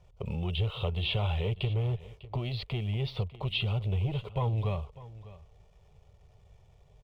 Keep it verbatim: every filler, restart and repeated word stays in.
مجھے خدشہ ہے کہ میں کوئز کے لیے سب کچھ یاد نہیں رکھ پاؤں گا۔